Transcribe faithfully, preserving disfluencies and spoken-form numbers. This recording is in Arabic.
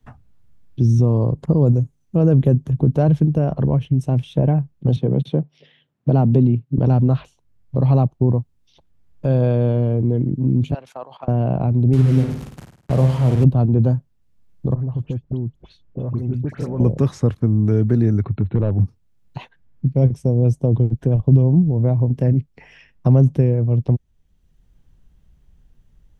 بالظبط، هو ده. هو ده بجد. كنت عارف انت اربعة وعشرين ساعة في الشارع ماشي يا باشا، بلعب بلي، بلعب نحل، بروح العب كورة. آه ن- مش عارف اروح آه، عند مين هنا، اروح ارغد عند ده، نروح ناخد شوية فلوس، نروح كنت نجيب بتكسب ولا آه، بتخسر في البلي اللي كنت بتلعبه؟ بكسب يا اسطى، وكنت باخدهم وبيعهم تاني. عملت برطمان